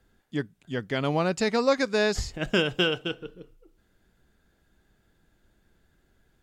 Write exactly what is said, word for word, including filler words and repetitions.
You're you're going to want to take a look at this.